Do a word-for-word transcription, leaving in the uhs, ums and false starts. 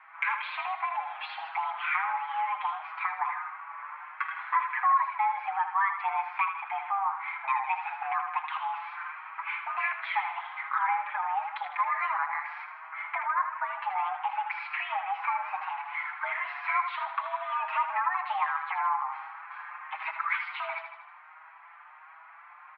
Actually believe she's being hellier against her will. Of course, those who have worked in this sector before know this is not the case. Naturally, our employers keep an eye on us. The work we're doing is extremely sensitive. We're researching alien technology after all. It's a question of...